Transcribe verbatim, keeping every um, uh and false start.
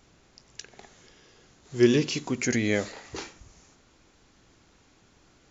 великий кутюрье